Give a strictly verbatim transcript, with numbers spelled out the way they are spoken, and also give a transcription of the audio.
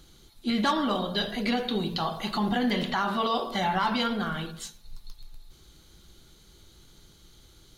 Il download è gratuito e comprende il tavolo The Arabian Nights.